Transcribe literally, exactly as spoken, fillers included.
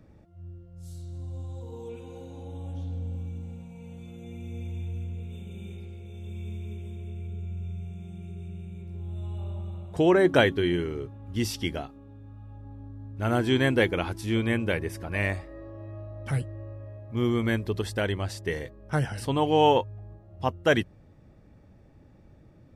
降霊会という儀式がななじゅうねんだいからはちじゅうねんだいですかね、はい、ムーブメントとしてありまして、はいはい、その後ぱったり